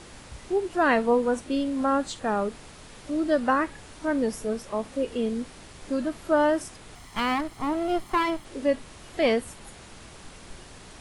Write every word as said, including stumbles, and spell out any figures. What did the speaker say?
Hoopdriver was being marched out through the back premises of the inn to the first and only fight with fists